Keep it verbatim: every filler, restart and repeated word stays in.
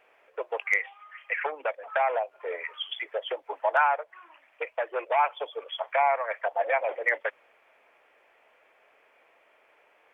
porque es fundamental ante su situación pulmonar. Estalló el vaso, se lo sacaron, esta mañana tenían